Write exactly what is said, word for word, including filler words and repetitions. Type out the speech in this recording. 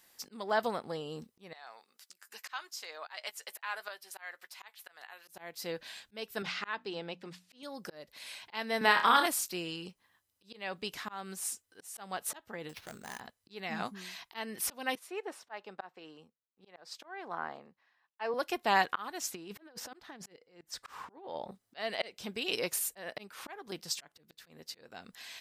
malevolently, you know, come to. It's it's out of a desire to protect them and out of a desire to make them happy and make them feel good. And then that yeah. honesty, you know, becomes somewhat separated from that, you know? Mm-hmm. And so when I see the Spike and Buffy, you know, storyline, I look at that honesty, even though sometimes it, it's cruel and it can be ex- uh, incredibly destructive between the two of them.